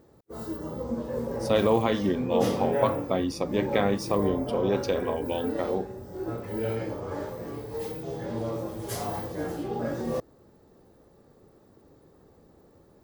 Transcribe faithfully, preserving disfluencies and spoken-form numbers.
細佬喺元朗河北第十一街收養咗一隻流浪狗。